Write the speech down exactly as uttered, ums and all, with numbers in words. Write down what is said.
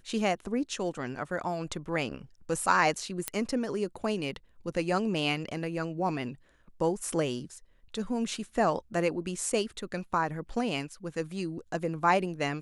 She had three children of her own to bring. Besides, she was intimately acquainted with a young man and a young woman, both slaves, to whom she felt that it would be safe to confide her plans with a view of inviting them